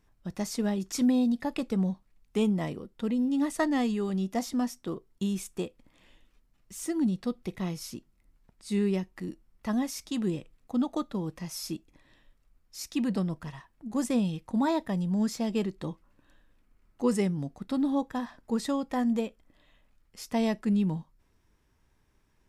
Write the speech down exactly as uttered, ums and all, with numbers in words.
私は一命にかけても殿内を取り逃がさないようにいたしますと言い捨て、すぐに取って返し、重役多賀式部へこのことを達し、式部殿から御前へ細やかに申し上げると、御前もことのほかご昇誕で、下役にも